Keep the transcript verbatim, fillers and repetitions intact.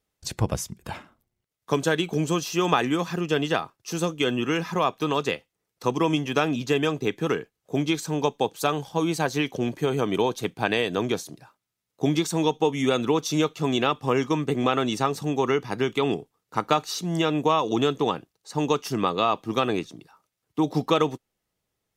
짚어봤습니다. 검찰이 공소시효 만료 하루 전이자 추석 연휴를 하루 앞둔 어제 더불어민주당 이재명 대표를 공직선거법상 허위사실 공표 혐의로 재판에 넘겼습니다. 공직선거법 위반으로 징역형이나 벌금 백만 원 이상 선고를 받을 경우 각각 십 년과 오 년 동안 선거 출마가 불가능해집니다. 또 국가로부터